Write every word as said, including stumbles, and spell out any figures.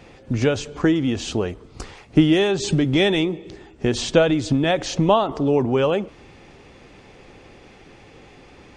just previously. He is beginning his studies next month, Lord willing.